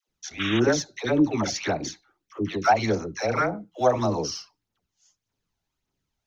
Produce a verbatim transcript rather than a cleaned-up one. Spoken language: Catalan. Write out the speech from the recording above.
Els lliures eren comerciants, propietaris de terra o armadors.